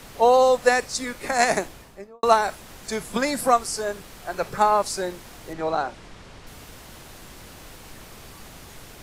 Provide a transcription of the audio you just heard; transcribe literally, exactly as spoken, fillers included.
all that you can in your life to flee from sin and the power of sin in your life.